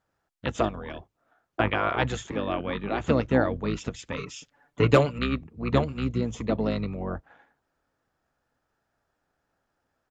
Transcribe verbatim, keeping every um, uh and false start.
It's unreal. Like, I, I just feel that way, dude. I feel like they're a waste of space. They don't need, we don't need the N C double A anymore.